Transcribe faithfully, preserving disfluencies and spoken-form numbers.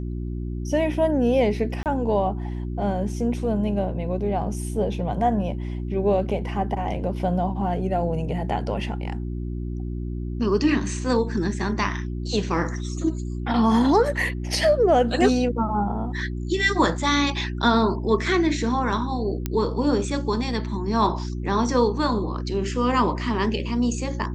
所以说你也是看过，呃，新出的那个《美国队长四》是吗？那你如果给他打一个分的话，一到五你给他打多少呀？美国队长四，我可能想打一分儿。哦，这么低吗？因为我在嗯、呃我看的时候，然后我我有一些国内的朋友，然后就问我，就是说让我看完给他们一些反